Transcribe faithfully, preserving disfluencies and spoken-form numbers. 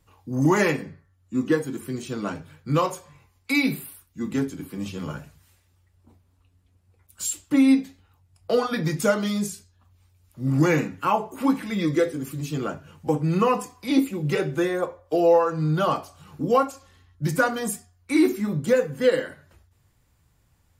when you get to the finishing line, not if you get to the finishing line. Speed only determines when, how quickly you get to the finishing line, but not if you get there or not. What determines if you get there